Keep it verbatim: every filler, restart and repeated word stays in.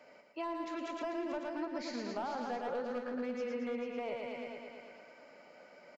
Yani çocukların bakımı dışında özellikle öz bakım becerileriyle